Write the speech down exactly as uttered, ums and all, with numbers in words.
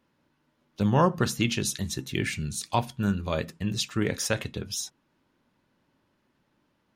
The more prestigious institutions often invite industry executives.